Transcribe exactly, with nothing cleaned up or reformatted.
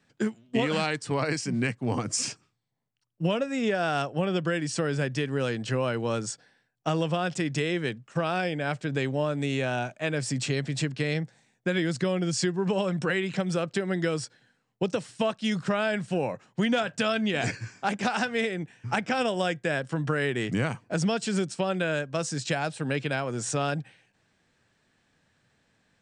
Eli twice and Nick once. One of the uh, one of the Brady stories I did really enjoy was uh, Levante David crying after they won the uh, N F C Championship game that he was going to the Super Bowl, and Brady comes up to him and goes, "What the fuck you crying for? We not done yet." I I mean, I kind of like that from Brady. Yeah. As much as it's fun to bust his chops for making out with his son,